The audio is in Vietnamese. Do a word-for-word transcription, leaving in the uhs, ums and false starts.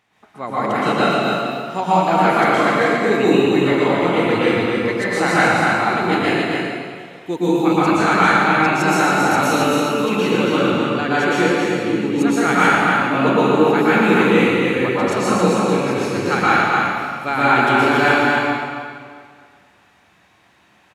Vào quá trình đó, họ đã phải trải qua cái cuối cùng với cái đó của mình một cách sắc sảo và nhẹ nhàng. Cuộc khủng hoảng rác thải và rác thải xã hội không chỉ là là chuyện rác thải mà nó bao gồm phải nhiều vấn đề của các xã hội rác thải và chỉ ra